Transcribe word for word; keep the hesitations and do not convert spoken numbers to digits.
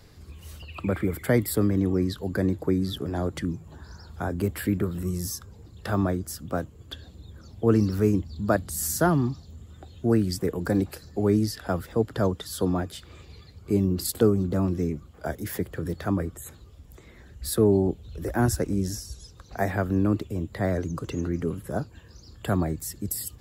But we have tried so many ways, organic ways on how to uh, get rid of these termites, but all in vain. But some ways, the organic ways, have helped out so much in slowing down the uh, effect of the termites. So the answer is, I have not entirely gotten rid of the termites. It's